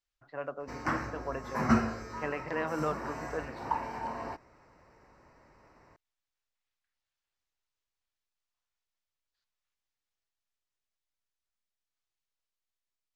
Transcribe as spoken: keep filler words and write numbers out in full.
ছেলেটা তো কিছু করেছে, খেলে খেলে হলো ট্রফি তো এসেছে।